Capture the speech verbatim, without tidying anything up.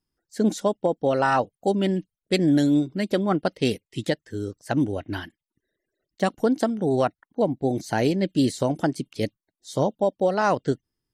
ซึ่งสปป.ลาวก็เป็นหนึ่งในจำนวนประเทศที่จะถูกสำรวจนั้นจากผลสำรวจความโปร่งใสในปีสองพันสิบเจ็ดสปป.ลาวถูก